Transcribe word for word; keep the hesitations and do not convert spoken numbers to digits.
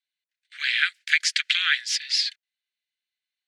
We have fixed appliances.